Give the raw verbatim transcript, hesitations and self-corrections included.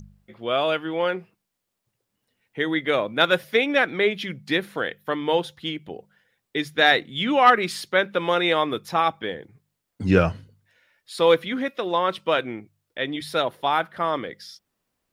Well, everyone, here we go. Now, the thing that made you different from most people is that you already spent the money on the top end. Yeah. So if you hit the launch button and you sell five comics